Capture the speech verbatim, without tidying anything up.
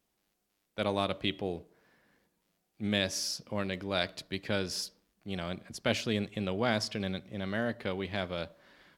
that a lot of people miss or neglect because, you know, especially in, in the West and in, in America, we have a